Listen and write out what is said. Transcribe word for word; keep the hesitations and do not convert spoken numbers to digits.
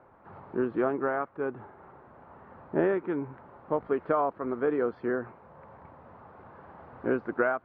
There's the ungrafted. And you can hopefully tell from the videos here. There's the graft.